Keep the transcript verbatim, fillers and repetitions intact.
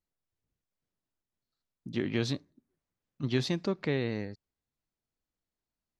Yo, yo, si- yo siento que